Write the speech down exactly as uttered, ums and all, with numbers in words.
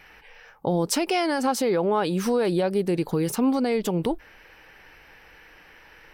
어, 책에는 사실 영화 이후의 이야기들이 거의 삼분의 일 정도?